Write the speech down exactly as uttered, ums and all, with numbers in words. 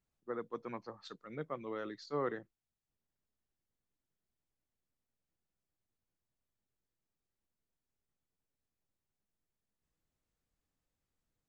Porque después tú no te vas a sorprender cuando veas la historia.